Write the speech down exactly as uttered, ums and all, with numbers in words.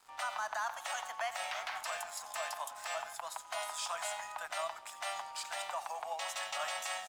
Mama, darf ich heute bettgehen? Weil du so einfach alles, was du machst, ist scheiße. Dein Name klingt wie ein schlechter Horror aus den neunzigern.